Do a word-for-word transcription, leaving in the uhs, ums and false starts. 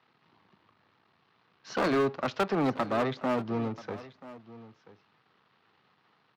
салют а что ты мне подаришь на одиннадцать